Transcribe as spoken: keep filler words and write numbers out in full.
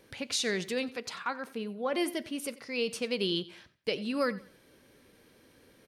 pictures, doing photography? What is the piece of creativity that you are